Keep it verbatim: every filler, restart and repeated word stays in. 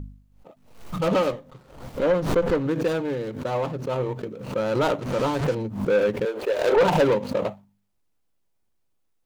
اه اه بس هو كان بيت يعني بتاع واحد صاحبي وكده، فلا بصراحة كانت كانت أجواء حلوة بصراحة.